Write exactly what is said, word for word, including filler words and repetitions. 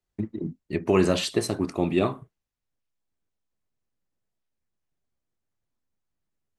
Et pour les acheter, ça coûte combien?